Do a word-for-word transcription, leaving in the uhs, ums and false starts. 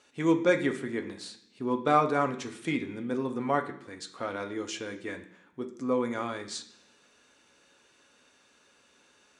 He will beg your forgiveness. He will bow down at your feet in the middle of the marketplace, cried Alyosha again, with glowing eyes.